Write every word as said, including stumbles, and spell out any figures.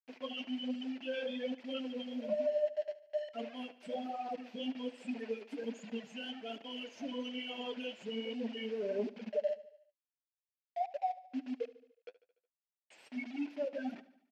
اما تو حرف مصیبت اسمشن و باشون یادشون میره سیلی زدن